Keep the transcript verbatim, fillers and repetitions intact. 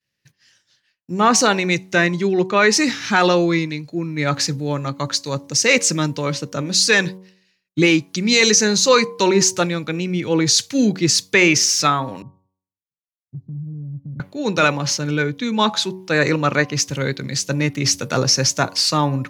NASA nimittäin julkaisi Halloweenin kunniaksi vuonna kaksituhattaseitsemäntoista tämmöisen leikkimielisen soittolistan, jonka nimi oli Spooky Space Sound. Kuuntelemassani löytyy maksutta ja ilman rekisteröitymistä netistä tällaisesta Sound